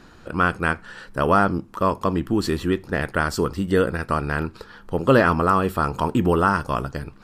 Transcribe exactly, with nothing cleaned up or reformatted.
มากนักแต่ว่าก็ก็มีผู้เสียชีวิตในอัตราส่วนที่เยอะนะตอนนั้นผมก็เลยเอามาเล่าให้ฟังของอีโบลาก่อนละกัน